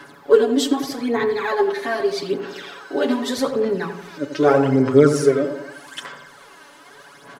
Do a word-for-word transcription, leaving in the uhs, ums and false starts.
وإنهم مش مفصولين عن العالم الخارجي وإنهم جزء منا. طلعنا من غزة